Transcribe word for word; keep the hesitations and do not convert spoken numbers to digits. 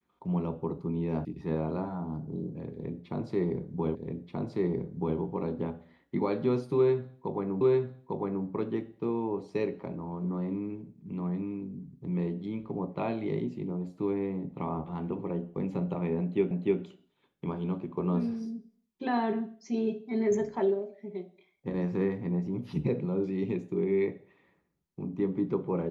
como la oportunidad. Si se da la, el, el chance, vuelvo, el chance, vuelvo por allá. Igual yo estuve como en un, estuve como en un proyecto cerca, no, no en, no en, en Medellín como tal y ahí, sino estuve trabajando por ahí en Santa Fe de Antioquia, Antioquia. Me imagino que conoces. Mm, claro, sí, en ese calor. En ese, en ese infierno, sí, estuve un tiempito por